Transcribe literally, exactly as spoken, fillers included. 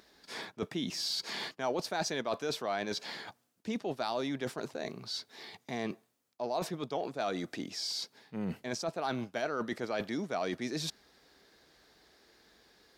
the peace. Now, what's fascinating about this, Ryan, is people value different things. And a lot of people don't value peace. Mm. And it's not that I'm better because I do value peace. It's just